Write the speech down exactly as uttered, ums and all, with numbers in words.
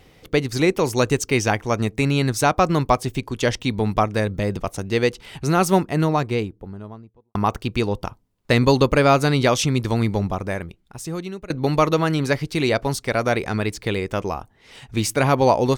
Päť vzlietol z leteckej základne Tinian v západnom Pacifiku ťažký bombardér bé dvadsaťdeväť s názvom Enola Gay, pomenovaný podľa matky pilota. Ten bol doprevádzaný ďalšími dvomi bombardérmi. Asi hodinu pred bombardovaním zachytili japonské radary americké lietadlá. Výstraha bola